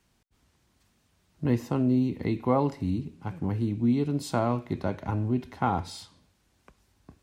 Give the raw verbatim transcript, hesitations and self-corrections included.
Wnaethon ni ei gweld hi ac mae hi wir yn sâl gydag annwyd cas.